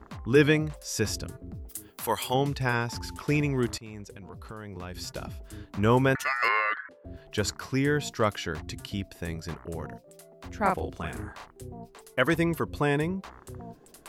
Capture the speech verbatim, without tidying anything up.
Living system. For home tasks, cleaning routines, and recurring life stuff. No mental, just clear structure to keep things in order. Travel planner. Everything for planning,